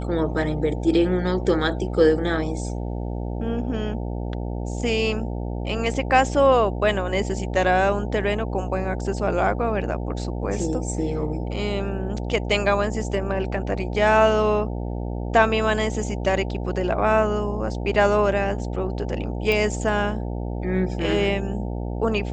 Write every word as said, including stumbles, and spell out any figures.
como para invertir en un automático de una vez. Ujú. Sí, en ese caso, bueno, necesitará un terreno con buen acceso al agua, ¿verdad? Por Sí, supuesto. sí, obvio. Em, que tenga buen sistema de alcantarillado. También va a necesitar equipos de lavado, aspiradoras, productos de limpieza, Ujú. em, uniformes